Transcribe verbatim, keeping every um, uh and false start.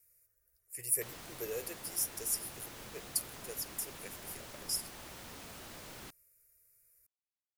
Für die Verliebten bedeutet dies, dass sich ihre Liebe in Zukunft als unzerbrechlich erweist.